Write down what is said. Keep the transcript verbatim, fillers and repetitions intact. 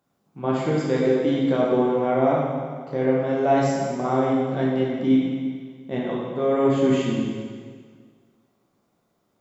Mushroom Spaghetti Carbonara Caramelized Maui Onion Dip and Ootoro Sushi